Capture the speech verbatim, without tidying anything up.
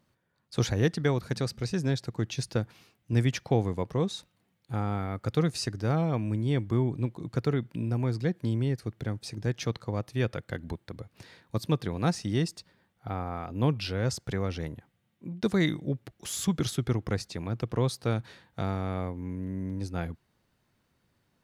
Слушай, а я тебя вот хотел спросить, знаешь, такой чисто новичковый вопрос, а, который всегда мне был, ну, который, на мой взгляд, не имеет вот прям всегда четкого ответа, как будто бы. Вот смотри, у нас есть а, Node.js приложение. Давай уп- супер-супер упростим. Это просто, а, не знаю,